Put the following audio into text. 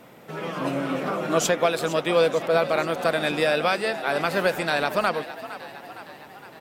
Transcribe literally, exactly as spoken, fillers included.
No sé cuál es el motivo de Cospedal para no estar en el Día del Valle. Además es vecina de la zona. Porque